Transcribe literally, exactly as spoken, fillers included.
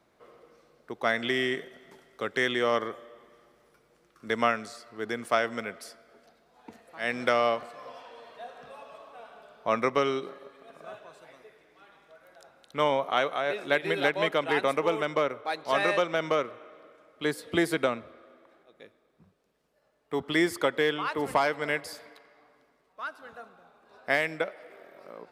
to kindly curtail your demands within five minutes. And uh, Honorable, no, I, I let me let me complete. Honorable member, Honorable member, please please sit down. Okay. To please curtail to five minutes. And uh,